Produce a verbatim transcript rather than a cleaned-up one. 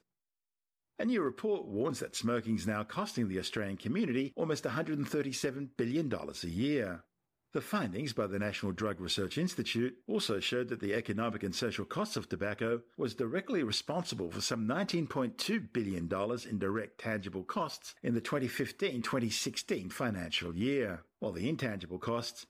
A new report warns that smoking is now costing the Australian community almost one hundred thirty-seven billion dollars a year. The findings by the National Drug Research Institute also showed that the economic and social costs of tobacco was directly responsible for some nineteen point two billion dollars in direct tangible costs in the twenty fifteen twenty sixteen financial year, while the intangible costs